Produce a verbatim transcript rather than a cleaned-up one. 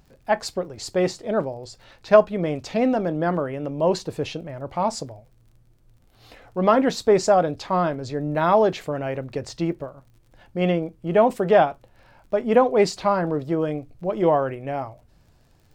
expertly spaced intervals to help you maintain them in memory in the most efficient manner possible. Reminders space out in time as your knowledge for an item gets deeper, meaning you don't forget, but you don't waste time reviewing what you already know.